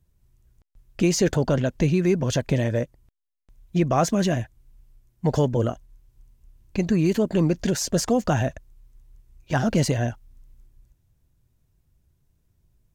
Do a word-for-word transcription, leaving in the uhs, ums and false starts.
Case से ठोकर लगते ही वे भौचक्के के रह गए। ये बास बाजा है, मुखौफ बोला। किंतु ये तो अपने मित्र स्पस्कोव का है, यहां कैसे आया?